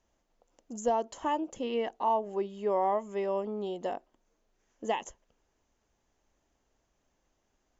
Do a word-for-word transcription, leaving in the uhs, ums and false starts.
The twenty of you will need that.